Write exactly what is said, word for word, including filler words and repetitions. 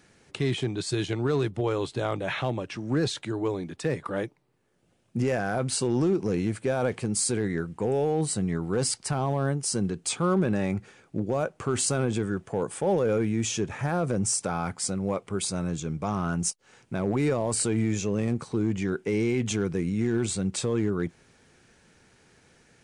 Vacation decision really boils down to how much risk you're willing to take, right? Yeah, absolutely. You've got to consider your goals and your risk tolerance in determining what percentage of your portfolio you should have in stocks and what percentage in bonds. Now, we also usually include your age or the years until you're retired.